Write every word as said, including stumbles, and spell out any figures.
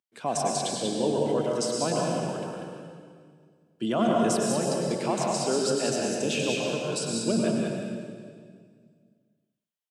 Coccyx to the lower part of the spinal cord. Beyond this point, the coccyx serves as an additional purpose in women.